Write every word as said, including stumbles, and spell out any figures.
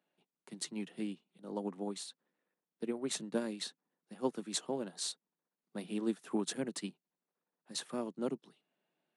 continued he in a lowered voice, that in recent days the health of His Holiness, may he live through eternity, has failed notably.